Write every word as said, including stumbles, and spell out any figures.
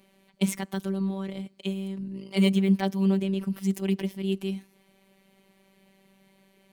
è scattato l'amore e- ed è diventato uno dei miei compositori preferiti.